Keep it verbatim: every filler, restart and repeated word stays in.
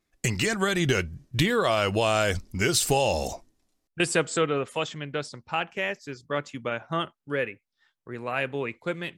and get ready to D I Y this fall. This episode of the Flushing and Dustin podcast is brought to you by Hunt Ready. Reliable equipment